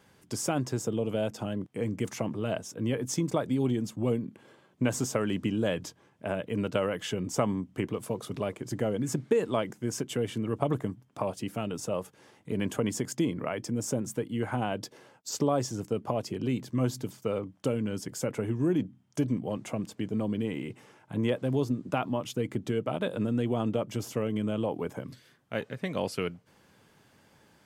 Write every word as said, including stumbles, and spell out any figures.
DeSantis a lot of airtime and give Trump less. And yet it seems like the audience won't necessarily be led uh, in the direction some people at Fox would like it to go. And it's a bit like the situation the Republican Party found itself in in twenty sixteen, right, in the sense that you had slices of the party elite, most of the donors, et cetera, who really didn't want Trump to be the nominee, and yet there wasn't that much they could do about it, and then they wound up just throwing in their lot with him. I, I think also